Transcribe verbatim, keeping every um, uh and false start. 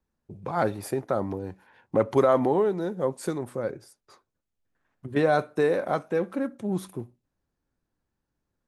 Bobagem sem tamanho. Mas por amor, né? É o que você não faz. Vê até, até o crepúsculo.